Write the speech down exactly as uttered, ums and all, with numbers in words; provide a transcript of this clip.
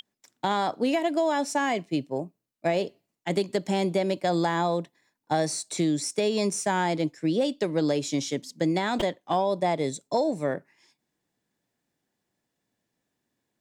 Uh, we got to go outside, people, right? I think the pandemic allowed us to stay inside and create the relationships. But now that all that is over,